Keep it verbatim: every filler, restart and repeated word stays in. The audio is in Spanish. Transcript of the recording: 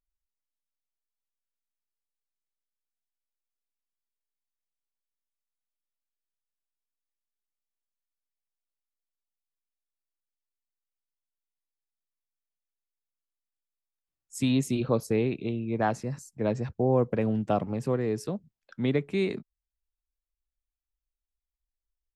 Sí, sí, José, eh, gracias, gracias por preguntarme sobre eso. Mire que